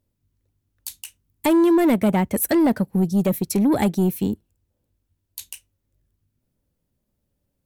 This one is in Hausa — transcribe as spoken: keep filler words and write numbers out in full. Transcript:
An yi mana gada ta tsallaka kogi da fitilu a gefe.